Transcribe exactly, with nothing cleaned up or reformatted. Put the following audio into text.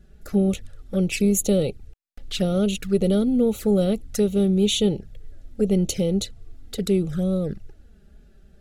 caught on Tuesday, charged with an unlawful act of omission with intent to do harm.